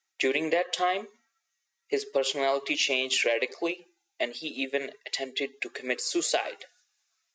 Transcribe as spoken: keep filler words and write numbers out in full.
During that time, his personality changed radically, and he even attempted to commit suicide.